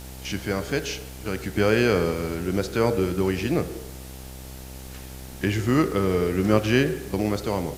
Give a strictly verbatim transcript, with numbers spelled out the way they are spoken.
j'ai fait un fetch, j'ai récupéré euh, le master d'origine et je veux euh, le merger dans mon master à moi.